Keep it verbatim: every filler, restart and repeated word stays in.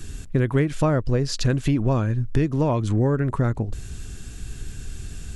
In a great fireplace ten feet wide, big logs roared and crackled.